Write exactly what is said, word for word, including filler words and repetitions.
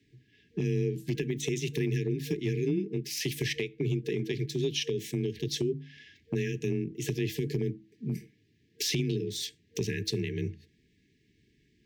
äh, Vitamin C sich drin herum verirren und sich verstecken hinter irgendwelchen Zusatzstoffen noch dazu, naja, dann ist natürlich vollkommen sinnlos, das einzunehmen.